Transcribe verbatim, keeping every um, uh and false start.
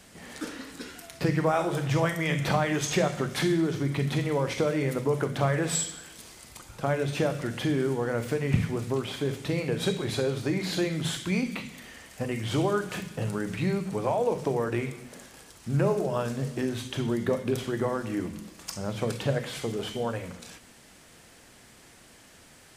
Take your Bibles and join me in Titus chapter two as we continue our study in the book of Titus. Titus chapter two, we're going to finish with verse fifteen. It simply says, "These things speak and exhort and rebuke with all authority. No one is to regard, disregard you." And that's our text for this morning.